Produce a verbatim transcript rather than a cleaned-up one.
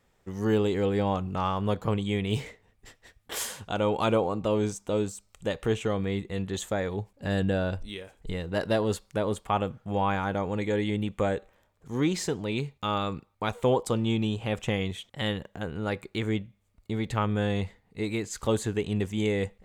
really early on, nah, I'm not going to uni. I don't I don't want those those that pressure on me and just fail. And uh yeah yeah that that was that was part of why I don't want to go to uni. But recently, um my thoughts on uni have changed, and, and like every every time I, it gets closer to the end of year